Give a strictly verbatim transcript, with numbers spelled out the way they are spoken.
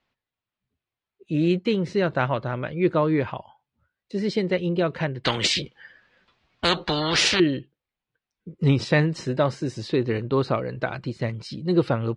一定是要打好打满，越高越好，这是现在应该要看的东西，而不是你三十到四十岁的人多少人打第三剂，那个反而